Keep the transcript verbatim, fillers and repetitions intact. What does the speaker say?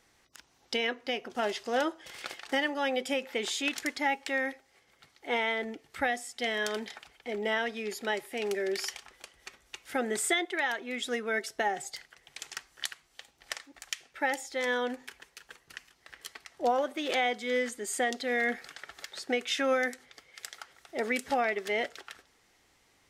damp decoupage glue. Then I'm going to take this sheet protector and press down, and now use my fingers. From the center out usually works best. Press down all of the edges, the center, just make sure every part of it.